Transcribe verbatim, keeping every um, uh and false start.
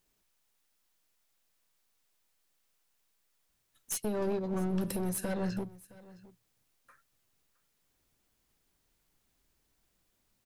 Sí, obvio, Juanjo, tienes toda razón.